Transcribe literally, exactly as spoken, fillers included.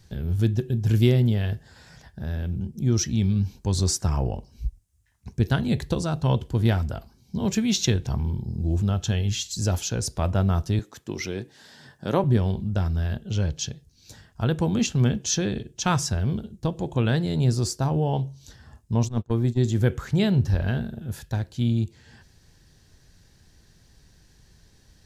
wydrwienie już im pozostało. Pytanie, kto za to odpowiada? No oczywiście tam główna część zawsze spada na tych, którzy robią dane rzeczy. Ale pomyślmy, czy czasem to pokolenie nie zostało, można powiedzieć, wepchnięte w taki